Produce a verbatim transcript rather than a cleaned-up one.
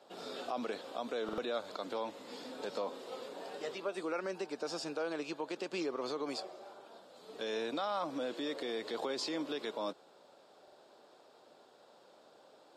Hambre, hambre de gloria, campeón, de todo. Y a ti particularmente, que estás asentado en el equipo, ¿qué te pide el profesor Comiso? Eh, nada, me pide que, que juegue simple, que cuando